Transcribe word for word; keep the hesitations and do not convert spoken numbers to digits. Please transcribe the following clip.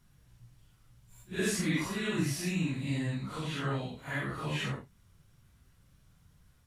This can be clearly seen in cultural, agricultural